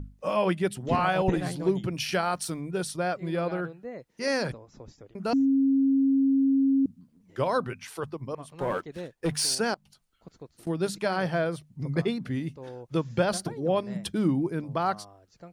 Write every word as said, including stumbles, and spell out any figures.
oh, he gets wild, he's looping shots and this, that, and the other. Yeah. Garbage for the most part, except for this guy has maybe the best one two in box